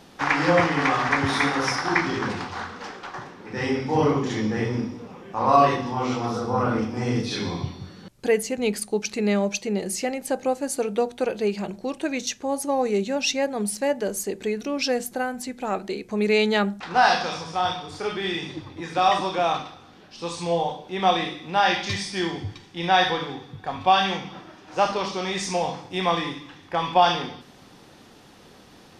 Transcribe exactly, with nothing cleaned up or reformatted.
Milionima koji su nas skupili, da im poručim, da im hvaliti možemo, zaboraviti nećemo. Predsjednik Skupštine opštine Sjenica, profesor doktor Rejhan Kurtović, pozvao je još jednom sve da se pridruže Stranci pravde i pomirenja. Najjača smo stranka u Srbiji iz razloga što smo imali najčistiju i najbolju kampanju, zato što nismo imali kampanju